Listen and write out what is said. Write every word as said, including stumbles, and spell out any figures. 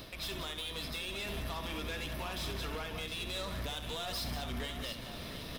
My name is Damien. Call me with any questions or write me an email. God bless. Have a great day.